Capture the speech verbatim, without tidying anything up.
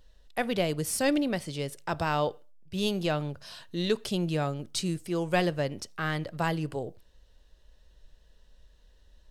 every day with so many messages about being young, looking young to feel relevant and valuable.